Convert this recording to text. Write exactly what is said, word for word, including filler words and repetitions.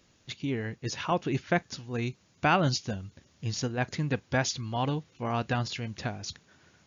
here is how to effectively balance them in selecting the best model for our downstream task.